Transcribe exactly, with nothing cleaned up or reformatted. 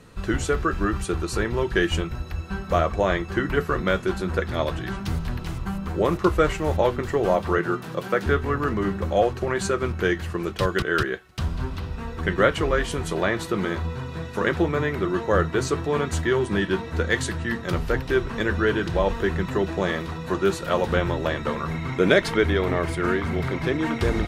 two separate groups at the same location by applying two different methods and technologies. One professional hog control operator effectively removed all twenty-seven pigs from the target area. Congratulations to Lance DeMint for implementing the required discipline and skills needed to execute an effective integrated wild pig control plan for this Alabama landowner. The next video in our series will continue to demonstrate